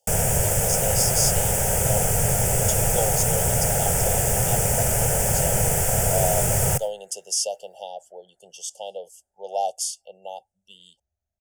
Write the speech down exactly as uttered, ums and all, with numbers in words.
it's nice to see, you know, two goals going into halftime and having that momentum uh, going into the second half where you can just kind of relax and not be